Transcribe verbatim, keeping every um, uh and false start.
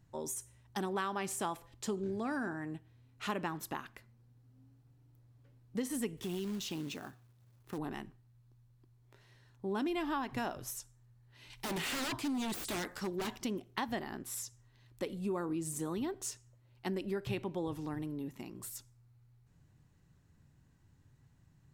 and allow myself to learn how to bounce back. This is a game changer for women. Let me know how it goes. And how can you start collecting evidence that you are resilient and that you're capable of learning new things?